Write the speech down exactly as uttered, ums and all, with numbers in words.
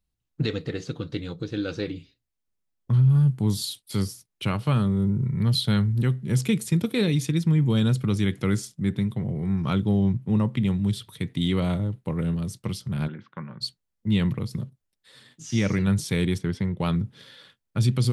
de meter este contenido pues en la serie. Ah, pues, pues chafa, no sé. Yo es que siento que hay series muy buenas, pero los directores meten como un- algo, una opinión muy subjetiva, problemas personales con los miembros, ¿no? Y arruinan Sí, series de vez en cuando. Así pasó